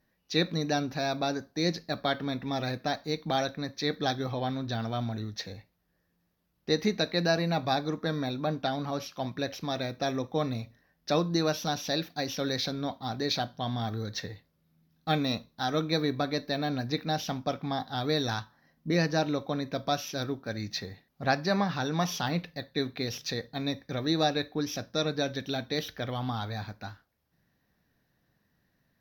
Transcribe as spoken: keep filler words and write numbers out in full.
ચેપ નિદાન થયા બાદ તે જ એપાર્ટમેન્ટમાં રહેતા એક બાળકને ચેપ લાગ્યો હોવાનું જાણવા મળ્યું છે. તેથી તકેદારીના ભાગરૂપે મેલબર્ન ટાઉનહાઉસ કોમ્પ્લેક્સમાં રહેતા લોકોને ચૌદ દિવસના સેલ્ફ આઇસોલેશનનો આદેશ આપવામાં આવ્યો છે અને આરોગ્ય વિભાગે તેના નજીકના સંપર્કમાં આવેલા બે હજાર લોકોની તપાસ શરૂ કરી છે. રાજ્યમાં હાલમાં સાઠ એક્ટિવ કેસ છે અને રવિવારે કુલ સત્તર હજાર જેટલા ટેસ્ટ કરવામાં આવ્યા હતા.